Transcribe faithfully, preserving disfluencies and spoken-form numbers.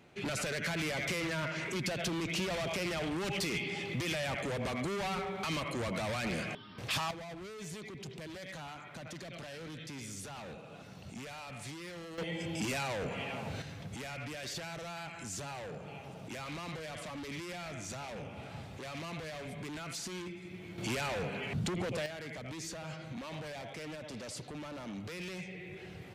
na serikali ya Kenya itatumikia Wakenya wote bila ya kuwabagua ama kuwagawanya. Hawawezi kutupeleka katika priorities zao, ya vyeo yao, ya biashara zao, ya mambo ya familia zao, ya mambo ya binafsi yao. Tuko tayari kabisa, mambo ya Kenya tutasukumana mbele.